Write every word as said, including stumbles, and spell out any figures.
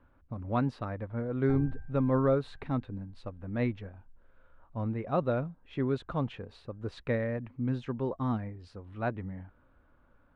On one side of her loomed the morose countenance of the Major. On the other she was conscious of the scared, miserable eyes of Vladimir.